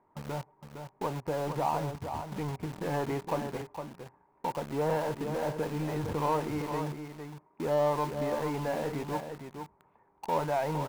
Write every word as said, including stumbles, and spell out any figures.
وانت يجعل بانكسار قلبه وقد جاء في الأثر الإسرائيلي يا رب أين أجدك؟ قال عند